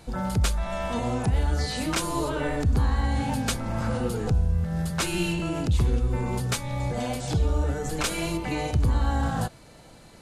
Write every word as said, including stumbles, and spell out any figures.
Or else your mind could be true that you're thinking of.